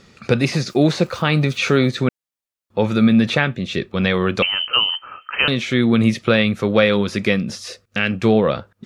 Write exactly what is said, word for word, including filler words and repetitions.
But this is also kind of true to of them in the Championship when they were adopted. It's true when he's playing for Wales against Andorra.